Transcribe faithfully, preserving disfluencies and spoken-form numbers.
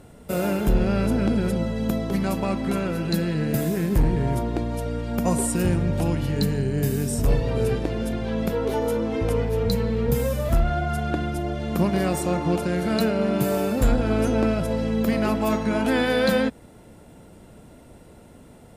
Una magare asemborie sabe Kone asakotege Mina magare